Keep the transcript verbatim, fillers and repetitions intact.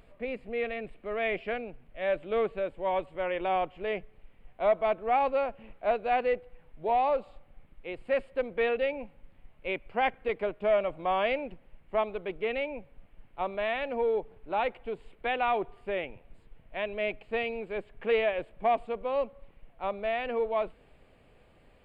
piecemeal inspiration, as Luther's was very largely, uh, but rather uh, that it was a system building, a practical turn of mind from the beginning, a man who liked to spell out things and make things as clear as possible, a man who was